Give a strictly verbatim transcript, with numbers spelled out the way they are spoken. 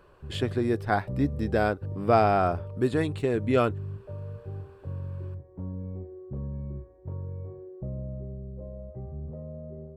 شکل یه تهدید دیدن و به جای اینکه بیان